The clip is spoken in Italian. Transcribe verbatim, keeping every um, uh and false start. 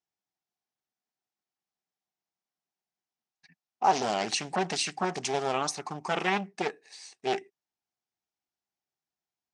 Allora, il cinquanta e cinquanta giocato dalla nostra concorrente e